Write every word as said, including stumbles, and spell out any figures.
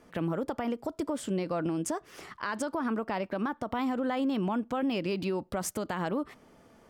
कार्यक्रमहरू तपाईँले कतिको सुन्ने गर्नुहुन्छ? आजको हाम्रो कार्यक्रममा तपाईँहरूलाई नै मनपर्ने रेडियो प्रस्तोताहरू